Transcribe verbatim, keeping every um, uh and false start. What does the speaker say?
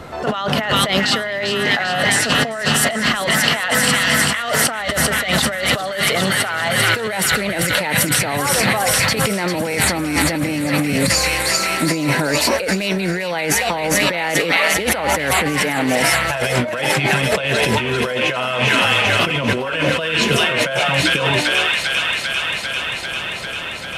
The Wildcat Sanctuary uh, supports and helps cats outside of the sanctuary as well as inside. The rescuing of the cats themselves, taking them away from them being abused and being hurt. It made me realize how bad it is out there for these animals. Having the right people in place to do the right job, putting a board in place with professional skills.